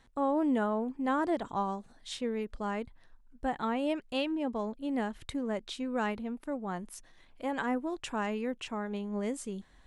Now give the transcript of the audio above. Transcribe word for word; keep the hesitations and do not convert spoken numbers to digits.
"Oh, no, not at all," she replied. "But I am amiable enough to let you ride him for once, and I will try your charming Lizzie."